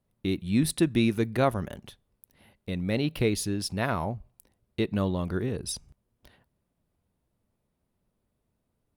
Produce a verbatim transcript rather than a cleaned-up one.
It used to be the government. In many cases now, it no longer is.